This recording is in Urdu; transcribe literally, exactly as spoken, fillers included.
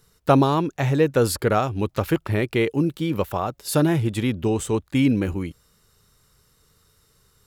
تمام اہلِ تذکرہ متفق ہیں کہ ان کی وفات سنہ ہجری دو سو تین میں ہوئی۔